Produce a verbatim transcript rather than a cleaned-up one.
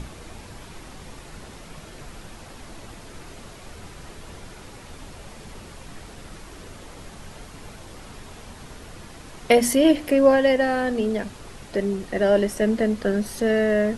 Eh, sí, es que igual era niña, ten- era adolescente, entonces